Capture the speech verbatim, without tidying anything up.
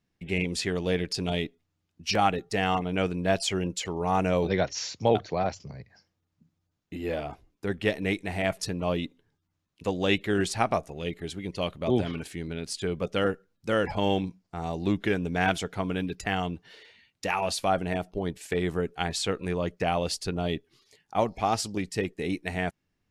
games here later tonight. Jot it down. I know the Nets are in Toronto. They got smoked last night. Yeah, they're getting eight and a half tonight. The Lakers, how about the Lakers? We can talk about Oof. them in a few minutes too, but they're they're at home. Uh, Luka and the Mavs are coming into town. Dallas, five and a half point favorite. I certainly like Dallas tonight. I would possibly take the eight and a half